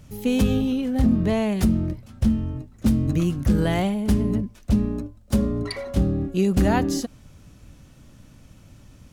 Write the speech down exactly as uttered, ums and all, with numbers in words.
feeling bad, be glad you got some